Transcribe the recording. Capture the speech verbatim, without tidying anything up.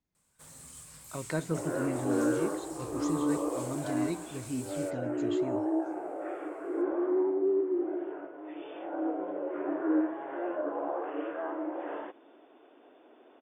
Al cas dels documents biològics, el procés rep el nom genèric de digitalització.